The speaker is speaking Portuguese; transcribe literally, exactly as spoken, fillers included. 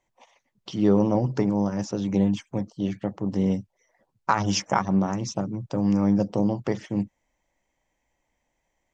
que eu não tenho lá essas grandes quantias para poder arriscar mais, sabe? Então eu ainda estou num perfil